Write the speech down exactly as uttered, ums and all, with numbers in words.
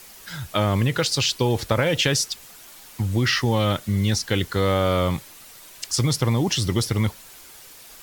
Мне кажется, что вторая часть вышла несколько... С одной стороны лучше, с другой стороны